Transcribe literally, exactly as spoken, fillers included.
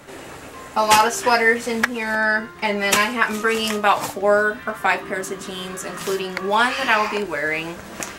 a lot of sweaters in here, and then I have, I'm bringing about four or five pairs of jeans, including one that I'll be wearing.